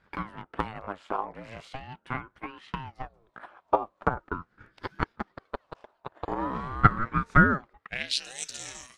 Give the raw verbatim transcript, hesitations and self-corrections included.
Cause we playing my song, did you see it? Two, three seasons. Oh, Papa. Thank you.